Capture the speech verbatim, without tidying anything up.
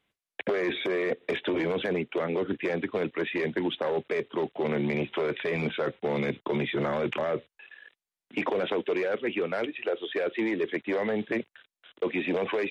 pues eh, estuvimos en Ituango efectivamente con el presidente Gustavo Petro, con el ministro de Defensa, con el comisionado de paz y con las autoridades regionales y la sociedad civil. Efectivamente, lo que hicimos fue